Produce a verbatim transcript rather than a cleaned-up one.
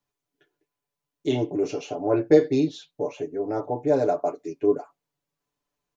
Incluso Samuel Pepys poseyó una copia de la partitura.